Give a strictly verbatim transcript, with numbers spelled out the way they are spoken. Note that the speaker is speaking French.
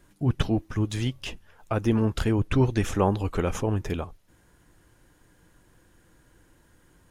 Uttrup Ludwig a démontré au Tour des Flandres que la forme était là.